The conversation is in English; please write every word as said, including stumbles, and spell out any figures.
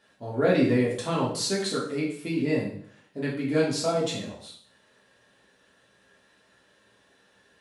Already they have tunneled six or eight feet in and have begun side channels.